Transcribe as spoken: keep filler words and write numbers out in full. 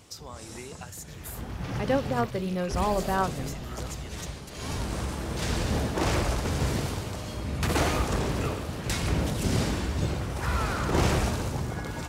I don't doubt that he knows all about him.